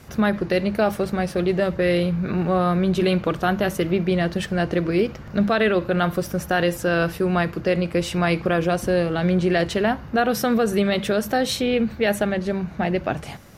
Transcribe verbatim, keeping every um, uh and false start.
mai puternică, a fost mai solidă pe uh, mingile importante, a servit bine atunci când a trebuit. Îmi pare rău că n-am fost în stare să fiu mai puternică și mai curajoasă la mingile acelea, dar o să învăț din meciul ăsta și viața merge mai departe.